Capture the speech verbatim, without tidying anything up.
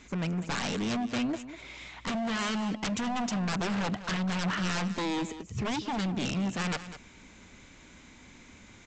some anxiety and things. And then entering into motherhood, I now have these three human beings, and